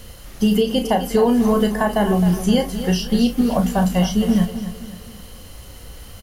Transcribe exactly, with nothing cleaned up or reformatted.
Die Vegetation wurde katalogisiert, beschrieben und von verschiedenen